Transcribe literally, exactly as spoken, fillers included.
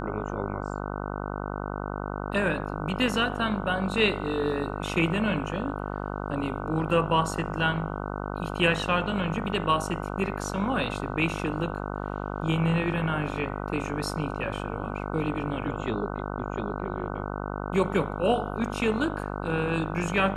böyle hiç olmaz. Evet, bir de zaten bence e, şeyden önce hani burada bahsedilen ihtiyaçlardan önce bir de bahsettikleri kısım var ya, işte beş yıllık yenilenebilir enerji tecrübesine ihtiyaçları var. Böyle birini arıyorlar. üç yıllık, üç yıllık yazıyordu. Yok yok, o üç yıllık e, rüzgar